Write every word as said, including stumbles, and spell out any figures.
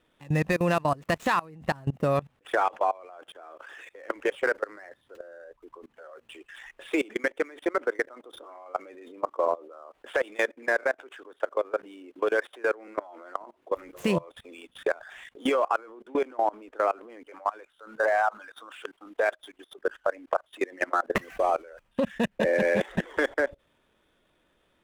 M per una volta. Ciao intanto. Ciao Paola, ciao. È un piacere per me essere qui con te oggi. Sì, li mettiamo insieme perché tanto sono la medesima cosa. Sai, nel, nel rap c'è questa cosa di volersi dare un nome, no? Quando sì. si inizia. Io avevo due nomi, tra l'altro, io mi chiamo Alex Andrea, me ne sono scelto un terzo giusto per far impazzire mia madre e mio padre. eh,